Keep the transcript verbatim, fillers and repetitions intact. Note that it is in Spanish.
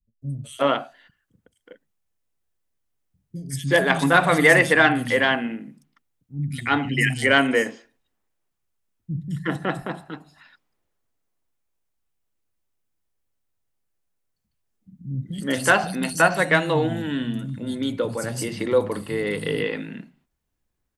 Ah, o sea, las juntadas familiares eran, eran amplias, grandes. Me estás, me estás sacando un, un mito, por así decirlo, porque eh,